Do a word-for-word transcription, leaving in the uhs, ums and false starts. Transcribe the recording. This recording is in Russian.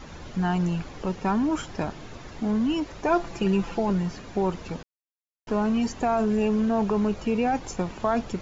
на них, потому что у них так телефон испортил, что они стали много матеряться, факи